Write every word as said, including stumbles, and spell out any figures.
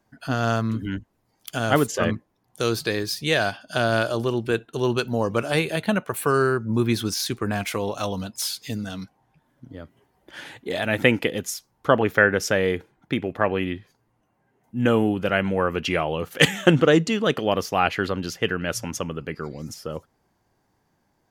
Um, mm-hmm. uh, I would say those days. Yeah. Uh, a little bit, a little bit more, but I, I kind of prefer movies with supernatural elements in them. Yeah. Yeah. And I think it's probably fair to say people probably know that I'm more of a Giallo fan, but I do like a lot of slashers. I'm just hit or miss on some of the bigger ones. So